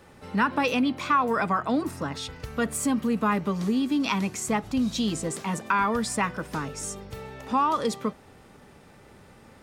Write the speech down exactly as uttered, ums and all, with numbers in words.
not by any power of our own flesh, but simply by believing and accepting Jesus as our sacrifice. Paul is proclaiming